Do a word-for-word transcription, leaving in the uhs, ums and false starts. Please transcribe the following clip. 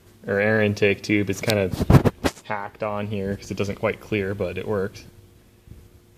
or air intake tube is kind of hacked on here because it doesn't quite clear, but it works.